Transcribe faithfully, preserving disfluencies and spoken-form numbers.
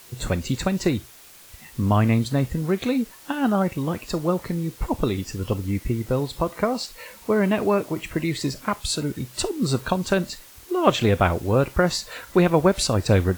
twenty twenty. My name's Nathan Wrigley, and I'd like to welcome you properly to the W P Bills podcast. We're a network which produces absolutely tons of content, largely about WordPress. We have a website over at